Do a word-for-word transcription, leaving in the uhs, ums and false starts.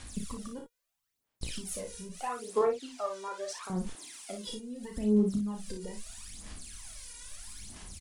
Good, she said, without breaking our mother's heart, and he knew that I would not do that.